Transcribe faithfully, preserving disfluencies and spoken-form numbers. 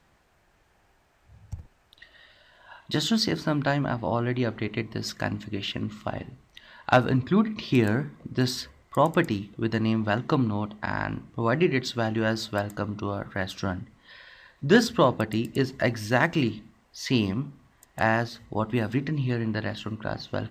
Just to save some time, I've already updated this configuration file. I've included here this property with the name welcome note and provided its value as welcome to a restaurant. This property is exactly same as what we have written here in the restaurant class welcome.